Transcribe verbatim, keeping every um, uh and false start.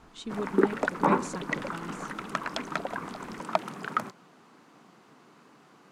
she would make a great sacrifice.